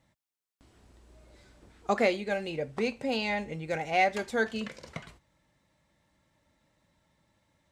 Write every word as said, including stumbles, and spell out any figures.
Okay, you're going to need a big pan, and you're going to add your turkey.